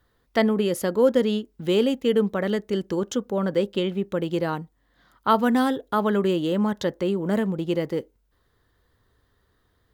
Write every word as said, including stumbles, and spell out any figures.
தன்னுடைய சகோதரி வேலை தேடும் படலத்தில் தோற்றுப் போனதைக் கேள்விப்படுகிறான். அவனால் அவளுடைய ஏமாற்றத்தை உணர முடிகிறது.